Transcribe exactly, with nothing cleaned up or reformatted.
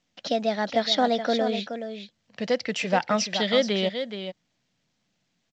qu'il y a des rappeurs sur l'écologie. Peut-être que tu vas inspirer des...